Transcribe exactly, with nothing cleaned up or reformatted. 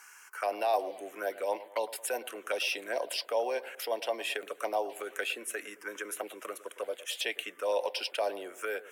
kanału głównego od centrum Kasiny, od szkoły. Przyłączamy się do kanału w Kasince i będziemy stamtąd transportować ścieki do oczyszczalni w